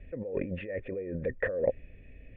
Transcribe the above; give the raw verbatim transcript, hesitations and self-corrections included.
ejaculated the colonel.